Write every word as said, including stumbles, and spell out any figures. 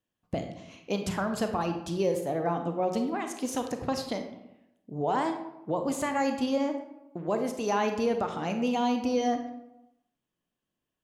But in terms of ideas that are out in the world, and you ask yourself the question, what? What was that idea? What is the idea behind the idea?